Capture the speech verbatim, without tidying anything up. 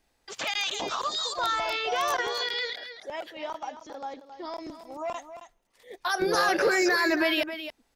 Oh my god! Zach, we all about to like come right. I'm not recording that in a video.